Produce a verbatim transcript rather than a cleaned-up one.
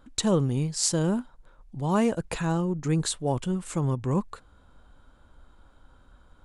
Tell me, sir, why a cow drinks water from a brook?